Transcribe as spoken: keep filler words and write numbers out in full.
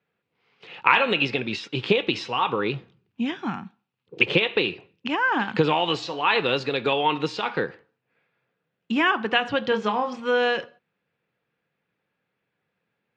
I don't think he's going to be, he can't be slobbery. Yeah. It can't be. Yeah. Because all the saliva is going to go onto the sucker. Yeah, but that's what dissolves the